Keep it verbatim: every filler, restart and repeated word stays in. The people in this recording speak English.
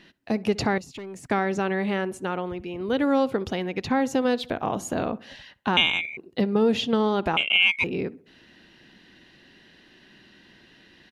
a guitar string scars on her hands, not only being literal from playing the guitar so much, but also uh, emotional about the